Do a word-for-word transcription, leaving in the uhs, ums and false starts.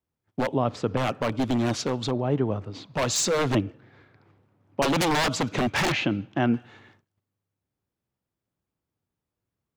what life's about by giving ourselves away to others, by serving, by living lives of compassion and